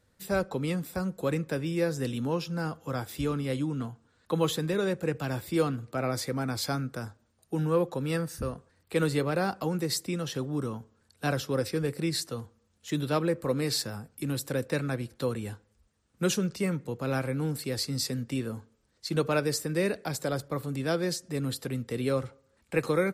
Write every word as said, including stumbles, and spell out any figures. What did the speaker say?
Comienzan cuarenta días de limosna, oración y ayuno, como sendero de preparación para la Semana Santa, un nuevo comienzo que nos llevará a un destino seguro, la resurrección de Cristo, su indudable promesa y nuestra eterna victoria. No es un tiempo para la renuncia sin sentido, sino para descender hasta las profundidades de nuestro interior, recorrer